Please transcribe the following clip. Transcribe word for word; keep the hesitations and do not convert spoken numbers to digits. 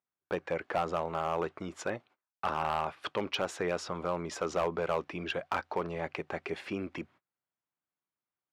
Peter kázal na letnice a v tom čase ja som veľmi sa zaoberal tým, že ako nejaké také finty